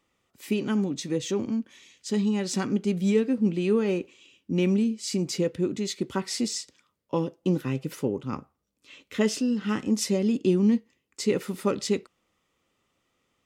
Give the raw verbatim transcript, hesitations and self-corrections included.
finder motivationen, så hænger det sammen med det virke, hun lever af, nemlig sin terapeutiske praksis og en række foredrag. Christel har en særlig evne til at få folk til at